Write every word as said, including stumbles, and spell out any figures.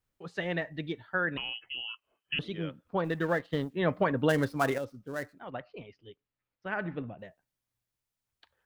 was saying that to get her name. So she yeah. can point the direction, you know, point the blame in somebody else's direction. I was like, she ain't slick. So how do you feel about that?